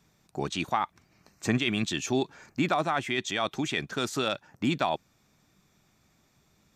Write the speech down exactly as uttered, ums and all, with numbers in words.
国际化。陈建明指出，离岛大学只要凸显特色，离岛